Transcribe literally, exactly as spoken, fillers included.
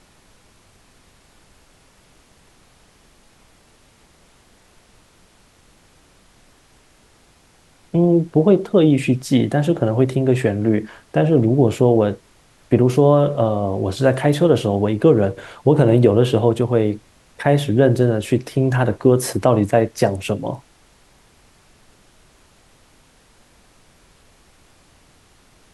嗯，不会特意去记，但是可能会听个旋律。但是如果说我，比如说，呃，我是在开车的时候，我一个人，我可能有的时候就会开始认真的去听他的歌词到底在讲什么。